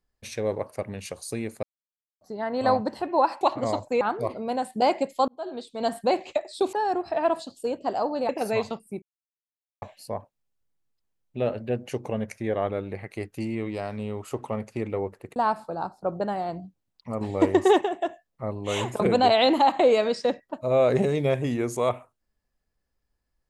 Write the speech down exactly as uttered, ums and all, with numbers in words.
الشباب أكثر من شخصية ف يعني لو آه، بتحب واحد واحدة آه، شخصية عام صح، مناسباك اتفضل، مش مناسباك شوفها روح اعرف شخصيتها الأول يعني زي صح، شخصيتك. صح، صح. لا جد شكرا كثير على اللي حكيتيه، ويعني وشكرا كثير لوقتك. العفو العفو، ربنا يعينها. الله يس الله ربنا يسعدك. يعينها هي مش انت. آه هنا هي صح.